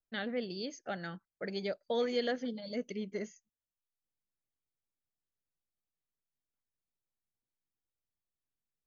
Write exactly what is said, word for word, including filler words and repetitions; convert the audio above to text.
¿Final feliz o no? Porque yo odio los finales tristes.